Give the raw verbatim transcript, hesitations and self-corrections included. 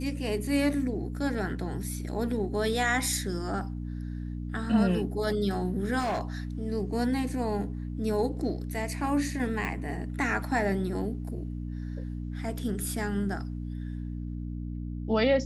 己给自己卤各种东西。我卤过鸭舌，然后卤过牛肉，嗯、卤过那种牛骨，在超市买的大块的牛骨，还挺香的。我也